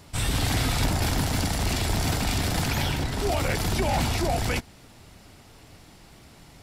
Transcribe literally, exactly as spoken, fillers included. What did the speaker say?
What a jaw-dropping